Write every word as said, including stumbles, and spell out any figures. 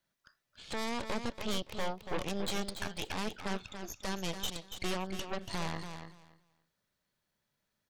Four other people were injured and the aircraft was damaged beyond repair.